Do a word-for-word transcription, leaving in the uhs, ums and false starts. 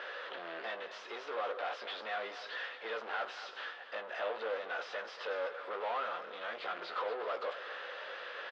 and it's is the rite of passage because now he's he doesn't have an elder in that sense to rely on. You know, he can't just call like God.